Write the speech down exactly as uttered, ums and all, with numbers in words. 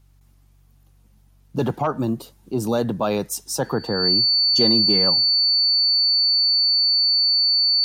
The department is led by its secretary, Jenny Gale.